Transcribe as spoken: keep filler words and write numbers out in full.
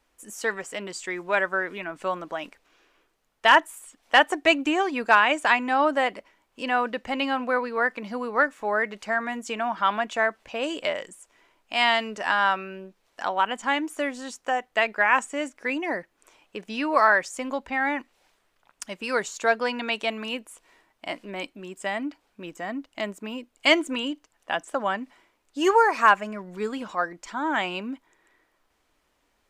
service industry, whatever, you know, fill in the blank. That's, that's a big deal, you guys. I know that, you know, depending on where we work and who we work for determines, you know, how much our pay is. And um, a lot of times there's just that, that grass is greener. If you are a single parent, if you are struggling to make ends meets, and meets end, meets end, ends meet, ends meet, that's the one. You are having a really hard time